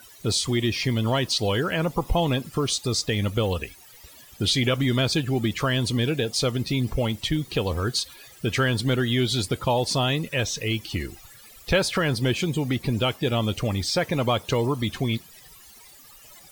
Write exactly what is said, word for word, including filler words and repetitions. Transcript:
a Swedish human rights lawyer and a proponent for sustainability. The C W message will be transmitted at seventeen point two kilohertz. The transmitter uses the call sign S A Q. Test transmissions will be conducted on the twenty-second of October between